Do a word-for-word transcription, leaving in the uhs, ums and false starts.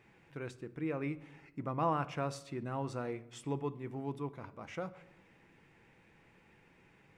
ktoré ste prijali, iba malá časť je naozaj slobodne v úvodzovkách vaša.